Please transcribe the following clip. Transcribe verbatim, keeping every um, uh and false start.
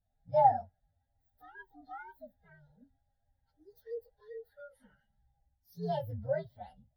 No. Five and a half is fine. Are you trying to prank Rosa? She has a boyfriend.